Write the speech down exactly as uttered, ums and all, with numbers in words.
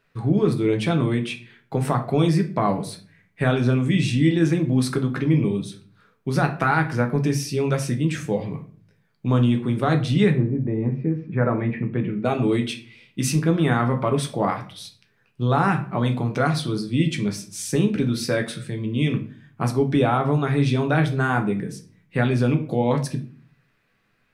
ruas durante a noite com facões e paus, realizando vigílias em busca do criminoso. Os ataques aconteciam da seguinte forma: o maníaco invadia residências, geralmente no período da noite, e se encaminhava para os quartos. Lá, ao encontrar suas vítimas, sempre do sexo feminino, as golpeavam na região das nádegas, realizando cortes que